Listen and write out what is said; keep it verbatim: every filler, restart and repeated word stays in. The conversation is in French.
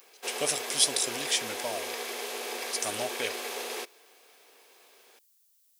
Je préfère plus centre-ville que chez mes parents. C'est un enfer.